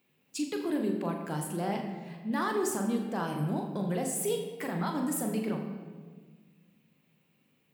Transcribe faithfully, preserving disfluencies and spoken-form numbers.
சிட்டுக்குருவி பாட்காஸ்ட்ல நானும் சம்யுக்தா அருணும் உங்களை சீக்கிரமா வந்து சந்திக்கிறோம்.